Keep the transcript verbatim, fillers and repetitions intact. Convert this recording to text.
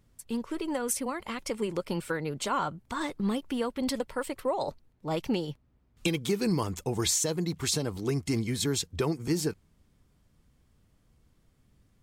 including those who aren't actively looking for a new job, but might be open to the perfect role, like me. In a given month, over seventy percent of LinkedIn users don't visit.